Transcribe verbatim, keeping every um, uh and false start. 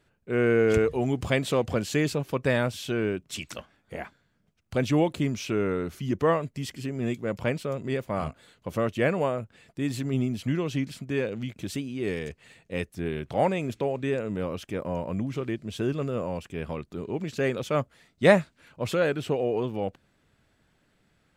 øh, unge prinser og prinsesser for deres øh, titler. Ja. Prins Joachims øh, fire børn, de skal simpelthen ikke være prinser mere fra, fra første januar. Det er simpelthen hendes nytårshilsen der. Vi kan se, øh, at øh, dronningen står der med, og, skal, og, og nuser lidt med sedlerne og skal holde øh, åbningstalen. Og så, ja, og så er det så året, hvor